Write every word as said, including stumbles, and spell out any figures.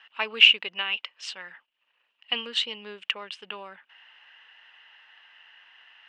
I wish you good night, sir." And Lucien moved towards the door.